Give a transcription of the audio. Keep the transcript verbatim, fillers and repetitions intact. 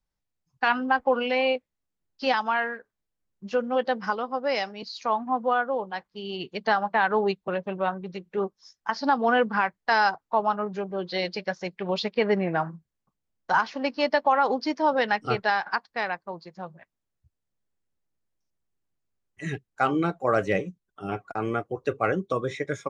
কান্না করলে কি আমার জন্য এটা ভালো হবে? আমি স্ট্রং হব আরো, নাকি এটা আমাকে আরো উইক করে ফেলবে? আমি যদি একটু, আসে না মনের ভারটা কমানোর জন্য, যে ঠিক আছে একটু বসে কেঁদে নিলাম, তো আসলে কি এটা করা উচিত হবে, নাকি আর এটা আটকায় রাখা উচিত হবে? হ্যাঁ, কান্না করা যায়, আহ, কান্না করতে পারেন, তবে সেটা